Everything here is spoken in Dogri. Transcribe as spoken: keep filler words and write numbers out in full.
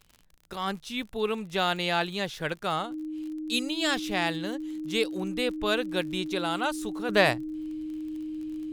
कांचीपुरम जाने आह्‌लियां सड़कां इन्नियां शैल न जे उं'दे पर गड्डी चलाना सुखद ऐ।